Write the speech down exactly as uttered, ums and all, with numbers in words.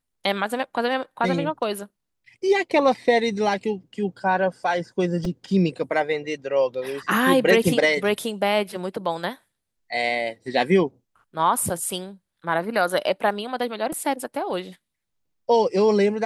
É mais a me- quase a, me- quase a mesma Sim. coisa. E aquela série de lá que, o- que o cara faz coisa de química pra vender droga? Eu assisti o Ai, Breaking Breaking, Bad. Breaking Bad, muito bom, né? É, você já viu? Nossa, sim, maravilhosa. É pra mim uma das melhores séries até hoje. Oh, eu lembro